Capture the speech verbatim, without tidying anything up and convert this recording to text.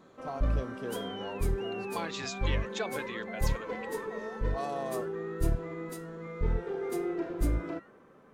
Tom Kim carrying me all weekend. Why don't you just, yeah, jump into your bets for the weekend. Uh...